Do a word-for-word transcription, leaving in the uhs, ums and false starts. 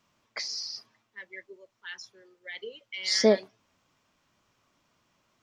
Have your Google Classroom ready and sit.